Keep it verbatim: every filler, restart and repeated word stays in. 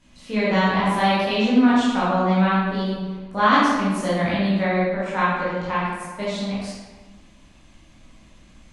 fear that as I occasion much trouble, they might be glad to consider any very protracted attack as sufficient